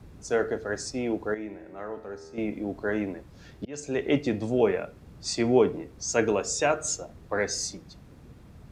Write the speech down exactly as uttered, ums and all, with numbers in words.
Церковь России и Украины, народ России и Украины. Если эти двое сегодня согласятся просить,